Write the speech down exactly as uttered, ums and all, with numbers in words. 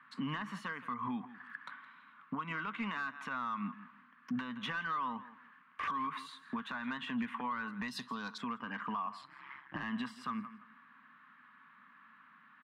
Necessary for who? When you're looking at um, the general proofs, which I mentioned before as basically like Surah Al-Ikhlas, and just some